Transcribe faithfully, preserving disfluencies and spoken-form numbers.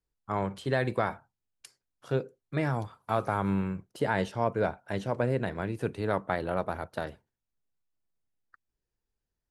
เอาที่แรกดีกว่าคือไม่เอาเอาตามที่ไอชอบดีกว่าไอชอบประเทศไหนมากที่สุดที่เราไปแล้วเราประทับใจ